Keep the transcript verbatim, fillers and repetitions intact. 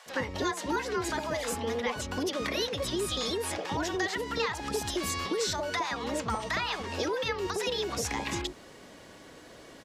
Невозможно на спокойно играть. Будем прыгать, веселиться, можем даже в пляс спуститься. Мы шалдаем, мы сболтаем, любим пузыри пускать.